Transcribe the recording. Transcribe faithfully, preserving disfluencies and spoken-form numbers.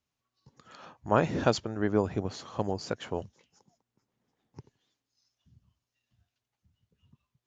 My husband revealed he was homosexual.